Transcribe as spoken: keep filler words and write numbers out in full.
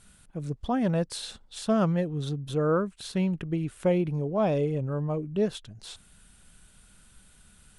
Of the planets, some, it was observed, seemed to be fading away in remote distance.